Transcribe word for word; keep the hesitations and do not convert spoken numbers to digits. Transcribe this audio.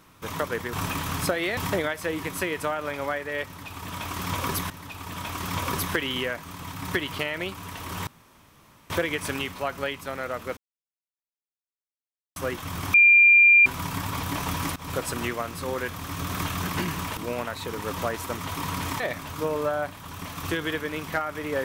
There's probably a bit. So yeah, anyway, so you can see it's idling away there. It's, it's pretty, uh, pretty cammy. Got to get some new plug leads on it. I've got got some new ones ordered. Worn, I should have replaced them. Yeah, we'll uh, do a bit of an in-car video